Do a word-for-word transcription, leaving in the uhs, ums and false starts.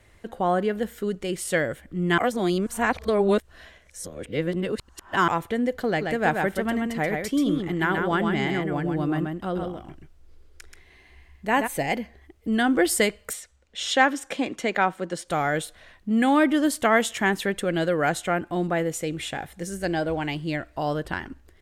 the quality of the food they serve. Often the collective effort of an entire team and not one man or one woman alone. That said, number six, chefs can't take off with the stars, nor do the stars transfer to another restaurant owned by the same chef. This is another one I hear all the time.